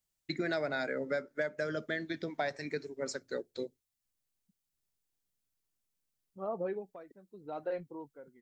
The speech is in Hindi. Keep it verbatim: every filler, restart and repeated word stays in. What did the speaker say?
क्यों ना बना रहे हो, वेब वेब डेवलपमेंट भी तुम पाइथन के थ्रू कर सकते हो अब तो। हाँ भाई, वो पाइथन कुछ ज्यादा इम्प्रूव कर गई।